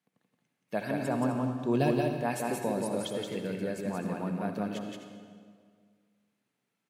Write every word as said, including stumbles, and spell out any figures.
در همین زمان دولت دست بازداشت تعدادی از معلمان و دانشجویان